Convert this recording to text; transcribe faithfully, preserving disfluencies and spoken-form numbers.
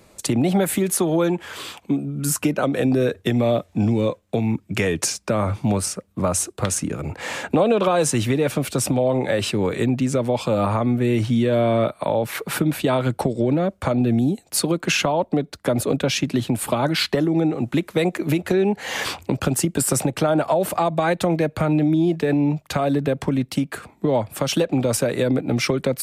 Team nicht mehr viel zu holen. Es geht am Ende immer nur um Geld. Da muss was passieren. neun Uhr dreißig, W D R fünf, das Morgenecho. In dieser Woche haben wir hier auf fünf Jahre Corona-Pandemie zurückgeschaut mit ganz unterschiedlichen Fragestellungen und Blickwinkeln. Im Prinzip ist das eine kleine Aufarbeitung der Pandemie, denn Teile der Politik ja, verschleppen das ja eher mit einem Schulterzucken